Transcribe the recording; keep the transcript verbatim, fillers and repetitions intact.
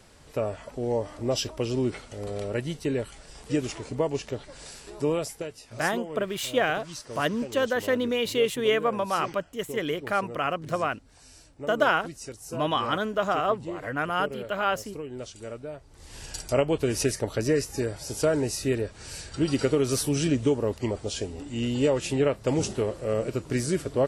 Это о наших пожилых родителях, дедушках и бабушках. बैंक प्रविश्य पञ्चदश निमेषेषु एव मम अपत्यस्य लेखां प्रारब्धवान्। तदा मम आनन्दः वर्णनातीतः आसीत्। Работали в сельском хозяйстве, в социальной сфере, люди, которые заслужили доброго к ним отношения. И я очень рад тому, что этот призыв, эту